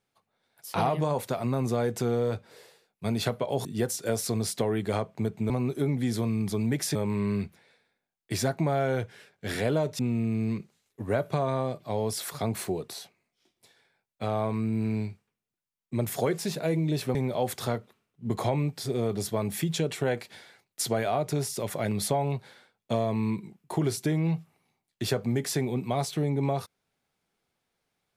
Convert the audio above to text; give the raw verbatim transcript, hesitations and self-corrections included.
Sorry. Aber auf der anderen Seite, man, ich habe auch jetzt erst so eine Story gehabt mit einem, irgendwie so ein, so ein Mix, ähm, ich sag mal, relativ Rapper aus Frankfurt. Ähm, man freut sich eigentlich, wenn man einen Auftrag bekommt. Äh, das war ein Feature-Track, zwei Artists auf einem Song. Ähm, cooles Ding. Ich habe Mixing und Mastering gemacht.